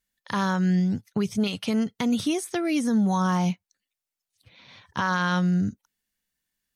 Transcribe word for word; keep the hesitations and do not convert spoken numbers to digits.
um, with Nick. And, and here's the reason why um,